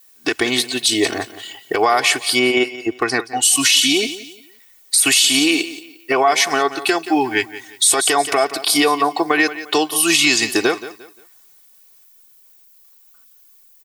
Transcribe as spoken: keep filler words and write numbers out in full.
depende do dia, né? Eu acho que, por exemplo, um sushi, sushi eu acho melhor do que hambúrguer. Só que é um prato que eu não comeria todos os dias, entendeu?